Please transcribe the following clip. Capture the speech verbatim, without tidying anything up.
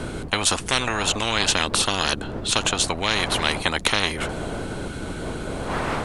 There was a thunderous noise outside, such as the waves make in a cave.